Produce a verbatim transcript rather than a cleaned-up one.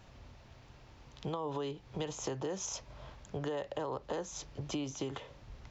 новый мерседес глс дизель